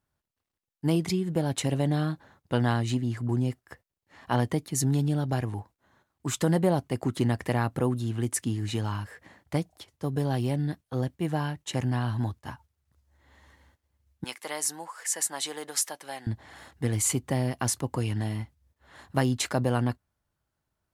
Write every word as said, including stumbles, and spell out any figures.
Nejdřív byla červená, plná živých buněk, ale teď změnila barvu. Už to nebyla tekutina, která proudí v lidských žilách. Teď to byla jen lepivá černá hmota. Některé z much se snažily dostat ven, byly syté a spokojené. Vajíčka byla na